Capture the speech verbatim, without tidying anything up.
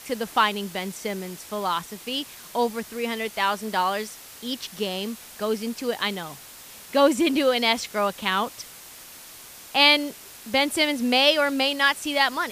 to defining Ben Simmons' philosophy. Over three hundred thousand dollars each game goes into it. I know. Goes into an escrow account. And Ben Simmons may or may not see that money.